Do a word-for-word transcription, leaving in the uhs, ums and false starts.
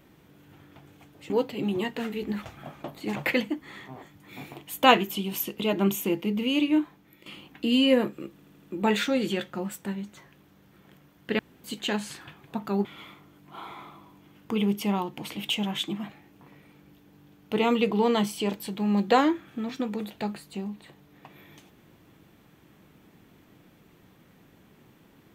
Вот и меня там видно в зеркале. Ставить ее рядом с этой дверью. И большое зеркало ставить. Прямо сейчас, пока пыль вытирала после вчерашнего. Прям легло на сердце. Думаю, да, нужно будет так сделать.